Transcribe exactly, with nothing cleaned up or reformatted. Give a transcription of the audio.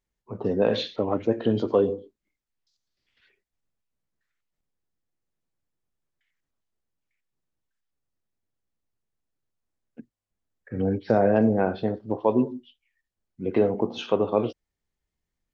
ما تقلقش، طب هتذاكر انت طيب؟ كمان ساعة يعني عشان تبقى فاضي؟ قبل كده ما كنتش فاضي خالص.